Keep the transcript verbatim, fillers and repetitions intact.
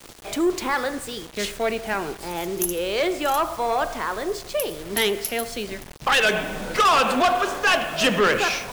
Two talents each. Here's forty talents. And here's your four talents change. Thanks. Hail Caesar. By the gods, what was that gibberish?